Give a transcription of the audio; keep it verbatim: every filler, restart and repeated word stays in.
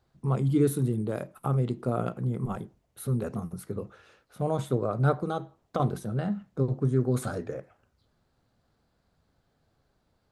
まあ、イギリス人でアメリカにまあ住んでたんですけど、その人が亡くなったんですよね、ろくじゅうごさいで。